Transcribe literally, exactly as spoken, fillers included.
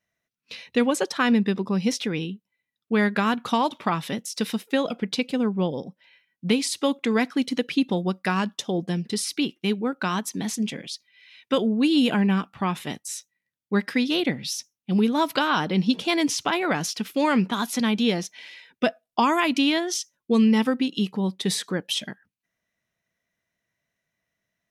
There was a time in biblical history where God called prophets to fulfill a particular role. They spoke directly to the people what God told them to speak. They were God's messengers. But we are not prophets. We're creators, and we love God, and He can inspire us to form thoughts and ideas. But our ideas will never be equal to Scripture.